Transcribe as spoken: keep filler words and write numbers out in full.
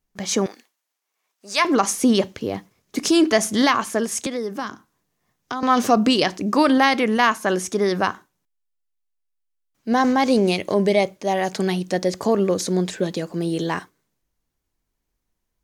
person. Jävla C P. Du kan inte ens läsa eller skriva. Analfabet. Gå och lär dig läsa eller skriva. Mamma ringer och berättar att hon har hittat ett kollo som hon tror att jag kommer gilla.